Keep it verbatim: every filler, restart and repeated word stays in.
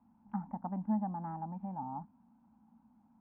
อ่ะแต่ก็เป็นเพื่อนกันมานานแล้วไม่ใช่หรอ